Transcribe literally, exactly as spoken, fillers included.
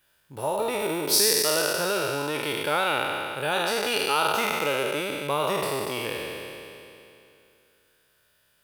भौतिक रूप से अलग थलग होने के कारण राज्य की आर्थिक प्रगति बाधित होती है।